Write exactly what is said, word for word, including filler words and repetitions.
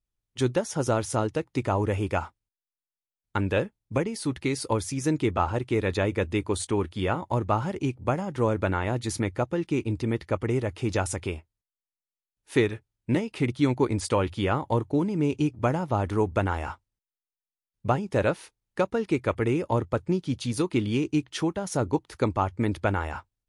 जो दस हजार साल तक टिकाऊ रहेगा। अंदर बड़े सूटकेस और सीजन के बाहर के रजाई गद्दे को स्टोर किया और बाहर एक बड़ा ड्रॉयर बनाया जिसमें कपल के इंटीमेट कपड़े रखे जा सके। फिर नए खिड़कियों को इंस्टॉल किया और कोने में एक बड़ा वार्डरोब बनाया। बाईं तरफ कपल के कपड़े और पत्नी की चीजों के लिए एक छोटा सा गुप्त कंपार्टमेंट बनाया।